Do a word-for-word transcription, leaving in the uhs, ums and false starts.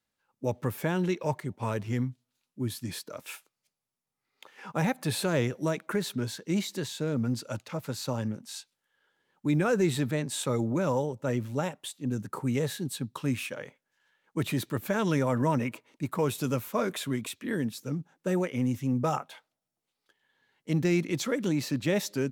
What profoundly occupied him was this stuff. I have to say, like Christmas, Easter sermons are tough assignments. We know these events so well, they've lapsed into the quiescence of cliché, which is profoundly ironic because to the folks who experienced them, they were anything but. Indeed, it's readily suggested